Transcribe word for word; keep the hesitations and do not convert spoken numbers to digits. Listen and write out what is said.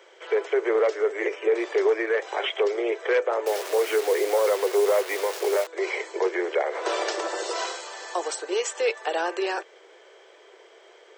Sve treba uraditi za dvije hiljadite godine, a što mi trebamo, možemo i moramo da uradimo u narednih godinu dana. Ovo su vijesti radija